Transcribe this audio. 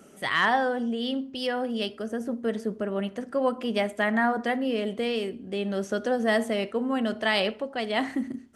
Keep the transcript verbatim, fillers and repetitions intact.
organizados, limpios y hay cosas súper, súper bonitas como que ya están a otro nivel de, de nosotros, o sea, se ve como en otra época ya.